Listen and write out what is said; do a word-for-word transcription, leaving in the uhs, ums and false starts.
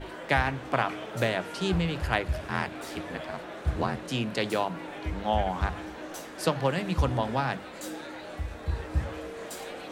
การปรับแบบที่ไม่มีใครคาดคิดนะครับว่าจีนจะยอมงอฮะส่งผลให้มีคนมองว่า